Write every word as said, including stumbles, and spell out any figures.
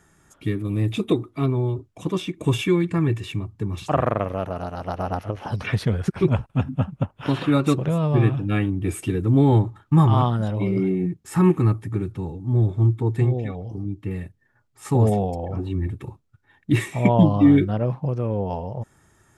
けどね、ちょっと、あの、今年腰を痛めてしまってましあらて、らららららららららら、大丈夫ですか？ 今年はちょっそれと作れてはまないんですけれども、まあ、あ、毎ああ、なるほど。年寒くなってくると、もう本当天気予報をおー、見て、操作しおー、始めるといああ、うなるほど。